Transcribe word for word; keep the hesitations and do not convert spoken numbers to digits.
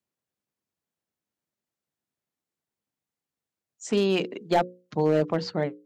Sí, ya pude, por suerte.